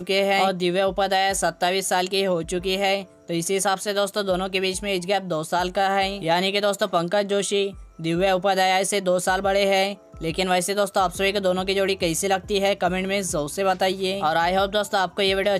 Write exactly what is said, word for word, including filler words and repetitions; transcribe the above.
चुके हैं और दिव्या उपाध्याय सत्ताईस साल की हो चुकी है। तो इसी हिसाब से दोस्तों दोनों के बीच में एज गैप दो साल का है, यानी कि दोस्तों पंकज जोशी दिव्या उपाध्याय से दो साल बड़े हैं। लेकिन वैसे दोस्तों आप सभी को दोनों की जोड़ी कैसी लगती है कमेंट में जरूर से बताइए। और आई होप दोस्तों आपको ये वीडियो